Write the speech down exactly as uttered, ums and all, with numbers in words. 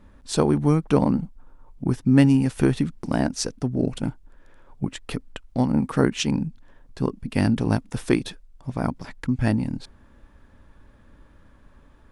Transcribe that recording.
So we worked on, with many a furtive glance at the water, which kept on encroaching till it began to lap the feet of our black companions.